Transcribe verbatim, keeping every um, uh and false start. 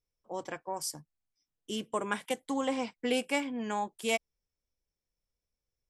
otra cosa. Y por más que tú les expliques, no quieren.